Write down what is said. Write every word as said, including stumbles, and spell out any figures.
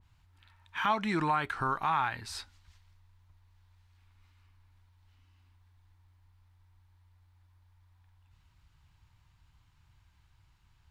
How do you like her eyes?